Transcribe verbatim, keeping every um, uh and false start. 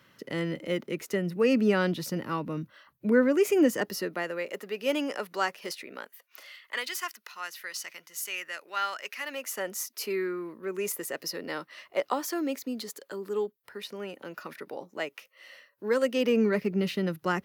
and it extends way beyond just an album. We're releasing this episode, by the way, at the beginning of Black History Month. And I just have to pause for a second to say that while it kind of makes sense to release this episode now, it also makes me just a little personally uncomfortable. Like, relegating recognition of Black